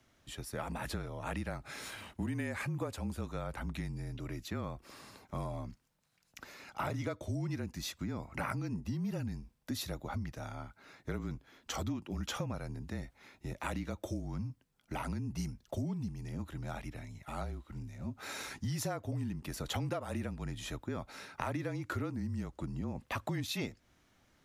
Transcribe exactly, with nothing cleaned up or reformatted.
셨어요. 아, 맞아요. 아리랑. 우리네 한과 정서가 담겨있는 노래죠. 어, 아리가 고운이란 뜻이고요. 랑은 님이라는 뜻이라고 합니다. 여러분, 저도 오늘 처음 알았는데, 예, 아리가 고운, 랑은 님, 고운님이네요. 그러면 아리랑이. 아유, 그렇네요. 이사공일 님께서 정답 아리랑 보내주셨고요. 아리랑이 그런 의미였군요. 박구윤 씨.